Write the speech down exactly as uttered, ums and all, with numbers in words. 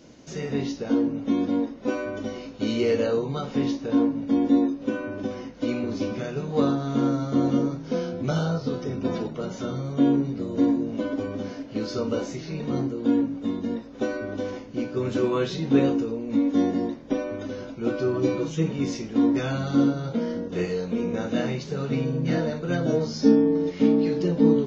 Festa, e era uma festa de música luar, mas o tempo foi passando e o samba se firmando, e com João Gilberto lutou em conseguir esse lugar. Terminada a historinha, lembramos que o tempo